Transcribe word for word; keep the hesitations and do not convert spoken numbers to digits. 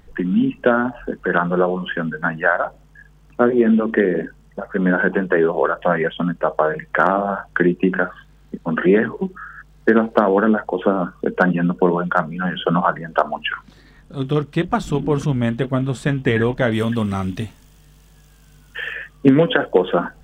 optimistas, esperando la evolución de Nayara, sabiendo que las primeras setenta y dos horas todavía son etapas delicadas, críticas y con riesgo, pero hasta ahora las cosas están yendo por buen camino y eso nos alienta mucho. Doctor, ¿qué pasó por su mente cuando se enteró que había un donante? Y muchas cosas.